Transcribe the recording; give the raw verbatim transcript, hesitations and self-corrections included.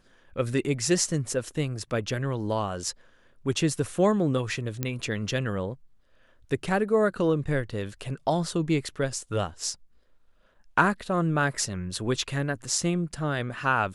of the existence of things by general laws, which is the formal notion of nature in general, the categorical imperative can also be expressed thus: act on maxims which can at the same time have